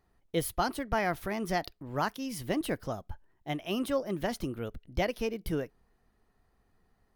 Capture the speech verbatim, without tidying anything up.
is sponsored by our friends at Rocky's Venture Club, an angel investing group dedicated to